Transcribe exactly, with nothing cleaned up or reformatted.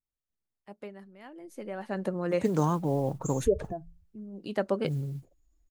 Apenas me hablen sería bastante molesto. 쇼핑도 하고 그러고 싶어. 귀엽다. 음, y tampoco, 음,